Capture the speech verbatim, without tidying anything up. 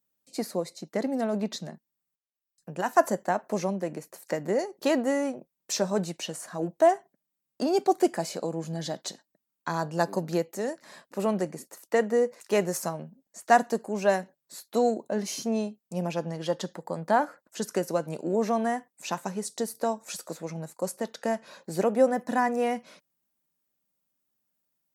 Ścisłości terminologiczne. Dla faceta porządek jest wtedy, kiedy przechodzi przez chałupę i nie potyka się o różne rzeczy. A dla kobiety porządek jest wtedy, kiedy są starte kurze, stół lśni, nie ma żadnych rzeczy po kątach, wszystko jest ładnie ułożone, w szafach jest czysto, wszystko złożone w kosteczkę, zrobione pranie.